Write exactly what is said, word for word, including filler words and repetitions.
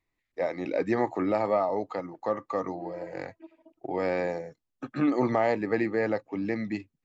يعني القديمة كلها بقى عوكل وكركر و... و... قول معايا اللي بالي بالك واللمبي.